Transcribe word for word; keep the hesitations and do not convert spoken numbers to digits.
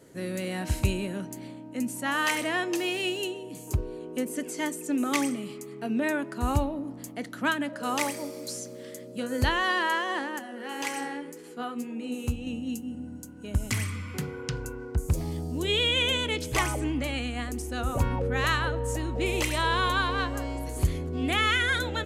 The way I feel inside of me, it's a testimony, a miracle. It chronicles your life for me. Yeah. With each passing day, I'm so proud to be yours. Now I'm